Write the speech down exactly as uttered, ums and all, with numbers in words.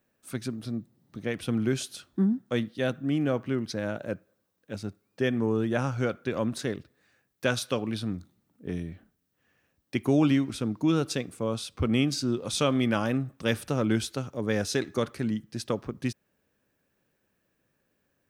for eksempel sådan et begreb som lyst. Mm. Og jeg, min oplevelse er, at altså, den måde, jeg har hørt det omtalt, der står ligesom øh, det gode liv, som Gud har tænkt for os på den ene side, og så mine egne drifter og lyster, og hvad jeg selv godt kan lide, det står på det.